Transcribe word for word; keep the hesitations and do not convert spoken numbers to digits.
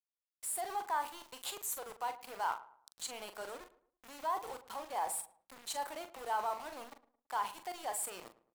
सर्व काही लिखित स्वरूपात ठेवा, जेणेकरून विवाद उद्भवल्यास तुमच्याकडे पुरावा म्हणून काहीतरी असेल.